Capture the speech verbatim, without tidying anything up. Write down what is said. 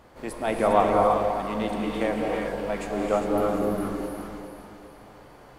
This may go up and you need to be careful, make sure you don't move.